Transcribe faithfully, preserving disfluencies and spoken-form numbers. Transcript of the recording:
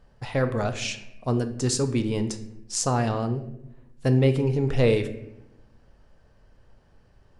a hairbrush on the disobedient scion, then making him pay